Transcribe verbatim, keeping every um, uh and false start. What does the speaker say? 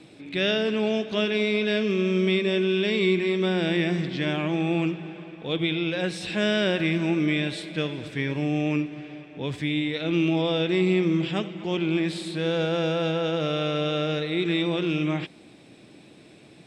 كانوا قليلا من الليل ما يهجعون وبالأسحار هم يستغفرون وفي أموالهم حق للسائل والمحروم